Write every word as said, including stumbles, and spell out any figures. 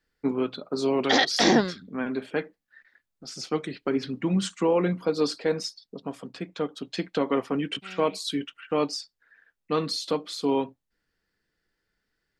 wird. Also das sind im Endeffekt, das ist wirklich bei diesem Doomscrolling, falls du das kennst, dass man von TikTok zu TikTok oder von YouTube Mhm. Shorts zu YouTube Shorts nonstop so